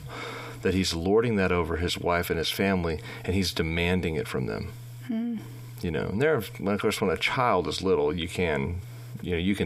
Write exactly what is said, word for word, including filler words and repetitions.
that he's lording that over his wife and his family, and he's demanding it from them. Hmm. You know, and there, of course, when a child is little, you can, you know, you can